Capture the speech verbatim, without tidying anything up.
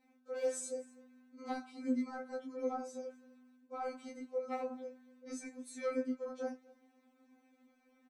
S, macchine di marcature laser, banchi di collaudo, esecuzione di progetti.